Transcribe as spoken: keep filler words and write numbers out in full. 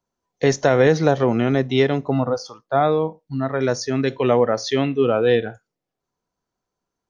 Esta vez las reuniones dieron como resultado una relación de colaboración duradera.